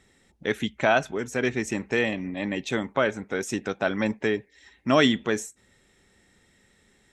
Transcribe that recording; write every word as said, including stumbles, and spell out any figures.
eficaz, poder ser eficiente en, en Age of Empires. Entonces sí, totalmente. No, y pues